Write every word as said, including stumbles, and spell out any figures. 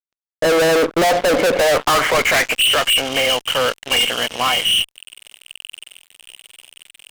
And then lest they take a R four track construction may occur later in life.